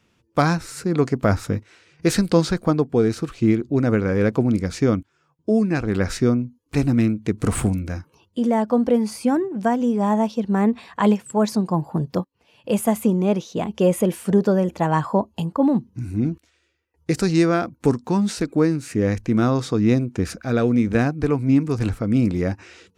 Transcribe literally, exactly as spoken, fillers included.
pase lo que pase, es entonces cuando puede surgir una verdadera comunicación, una relación plenamente profunda. Y la comprensión va ligada, Germán, al esfuerzo en conjunto, esa sinergia que es el fruto del trabajo en común. Uh-huh. Esto lleva por consecuencia, estimados oyentes, a la unidad de los miembros de la familia,